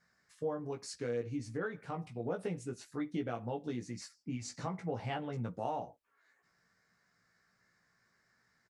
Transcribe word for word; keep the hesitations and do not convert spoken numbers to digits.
Form looks good. He's very comfortable. One of the things that's freaky about Mobley is he's he's comfortable handling the ball.